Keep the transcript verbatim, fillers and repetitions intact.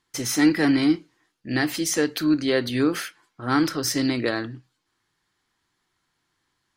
À ses cinq années, Nafissatou Dia Diouf rentre au Sénégal.